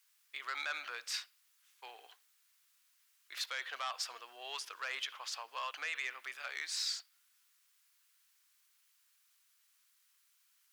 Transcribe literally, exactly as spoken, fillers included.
be remembered for. We've spoken about some of the wars that rage across our world. Maybe it'll be those.